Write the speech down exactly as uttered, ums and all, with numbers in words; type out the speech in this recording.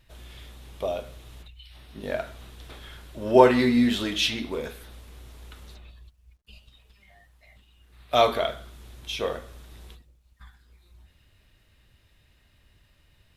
But yeah. What do you usually cheat with? Okay, sure.